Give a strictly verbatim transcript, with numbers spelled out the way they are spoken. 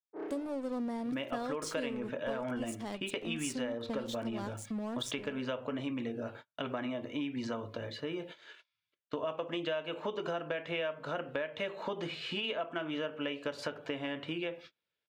मैं अपलोड करेंगे ऑनलाइन, ठीक है। ई वीज़ा है उसका अल्बानिया का, और स्टिकर वीज़ा आपको नहीं मिलेगा, अल्बानिया का ई वीज़ा होता है, सही है। तो आप अपनी जाके खुद घर बैठे आप घर बैठे खुद ही अपना वीज़ा अप्लाई कर सकते हैं, ठीक है।